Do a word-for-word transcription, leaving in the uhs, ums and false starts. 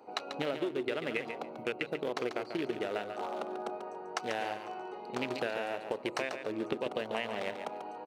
Ini lagu udah jalan ya guys, berarti satu aplikasi udah jalan ya. Ini bisa Spotify atau YouTube atau yang lain lah ya.